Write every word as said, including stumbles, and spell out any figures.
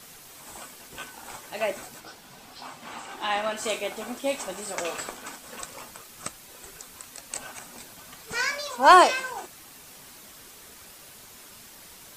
I got, I want to say I got different cakes, but these are old. Mommy, what?